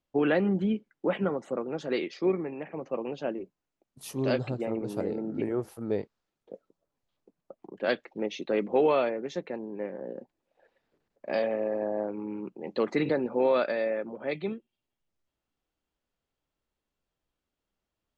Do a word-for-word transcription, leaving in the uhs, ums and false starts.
هولندي واحنا ما اتفرجناش عليه، شور من ان احنا ما اتفرجناش عليه. شور ان احنا متأكد يعني متفرجناش من عليه من دي؟ مليون في المية. متأكد، ماشي. طيب هو يا باشا كان، آم... انت قلت لي كان هو آه، مهاجم.